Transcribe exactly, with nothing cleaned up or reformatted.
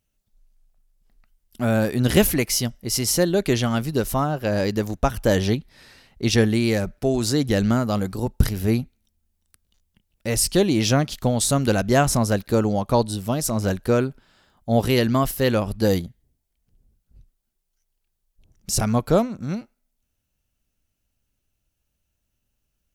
euh, une réflexion. Et c'est celle-là que j'ai envie de faire euh, et de vous partager. Et je l'ai euh, posée également dans le groupe privé. Est-ce que les gens qui consomment de la bière sans alcool ou encore du vin sans alcool ont réellement fait leur deuil? Ça m'a comme... Hmm?